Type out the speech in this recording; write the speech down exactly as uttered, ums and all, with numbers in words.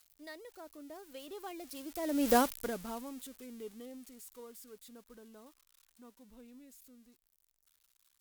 నన్ను కాకుండా వేరే వాళ్ళ జీవితాల మీద ప్రభావం చూపే నిర్ణయం తీసుకోవాల్సి వచ్చినప్పుడల్లా నాకు భయమేస్తుంది.